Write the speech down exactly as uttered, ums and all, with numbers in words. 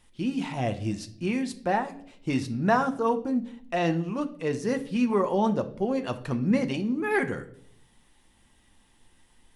He had his ears back, his mouth open, and looked as if he were on the point of committing murder.